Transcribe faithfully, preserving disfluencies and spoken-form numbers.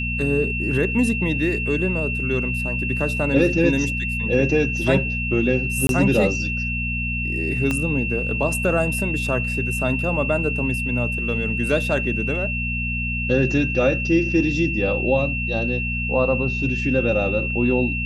Ee, Rap müzik miydi? Öyle mi hatırlıyorum sanki? Birkaç tane Evet müzik evet. dinlemiştik çünkü. Evet evet, rap Sanki, böyle hızlı sanki birazcık. e, hızlı mıydı? E, Busta Rhymes'ın bir şarkısıydı sanki ama ben de tam ismini hatırlamıyorum. Güzel şarkıydı değil mi? Evet evet, gayet keyif vericiydi ya. O an yani o araba sürüşüyle beraber o yol